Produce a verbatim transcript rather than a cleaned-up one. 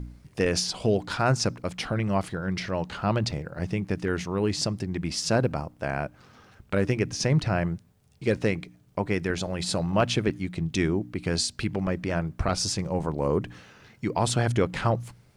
this whole concept of turning off your internal commentator. I think that there's really something to be said about that. But I think at the same time, you got to think, okay, there's only so much of it you can do because people might be on processing overload. You also have to account